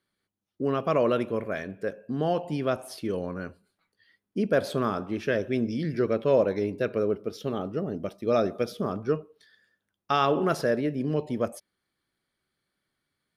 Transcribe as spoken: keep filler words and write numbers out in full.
Una parola ricorrente: motivazione. I personaggi, cioè quindi il giocatore che interpreta quel personaggio, ma in particolare il personaggio, ha una serie di motivaz